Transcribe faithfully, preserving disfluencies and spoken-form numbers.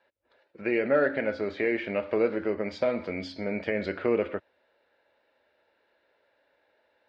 The American Association of Political Consultants maintains a code of